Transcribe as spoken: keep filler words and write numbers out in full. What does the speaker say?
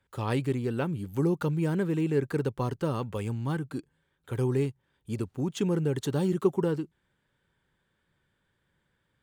காய்கறி எல்லாம் இவ்ளோ கம்மியான விலையில இருக்கிறத பார்த்தா பயமா இருக்கு. கடவுளே! இது பூச்சி மருந்து அடிச்சதா இருக்கக் கூடாது.